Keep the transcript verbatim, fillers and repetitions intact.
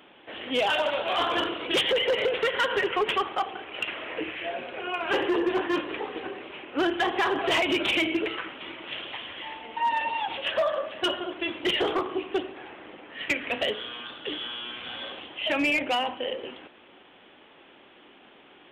Yeah. Let's back outside again. Good. Show me your glasses.